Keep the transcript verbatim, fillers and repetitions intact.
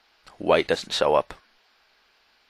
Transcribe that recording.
White doesn't show up.